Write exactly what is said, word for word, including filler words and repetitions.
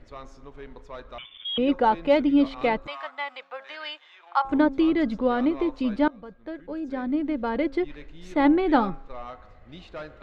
zwanzigsten November zweitausend काके दी शिकायतें कन्नै निबड़दे होए अपना धीरज गुआने ते चीज़ां बदतर होई जाने दे बारे च सहमे दा